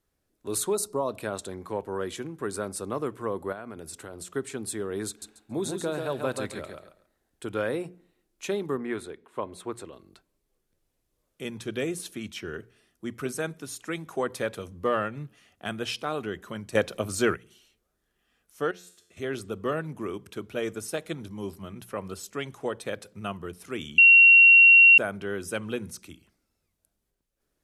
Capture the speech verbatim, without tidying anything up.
The Swiss Broadcasting Corporation presents another program in its transcription series, Musica Helvetica. Today, chamber music from Switzerland. In today's feature, we present the string quartet of Bern and the Stalder Quintet of Zurich. First, here's the Bern group to play the second movement from the string quartet number three, Alexander Zemlinsky.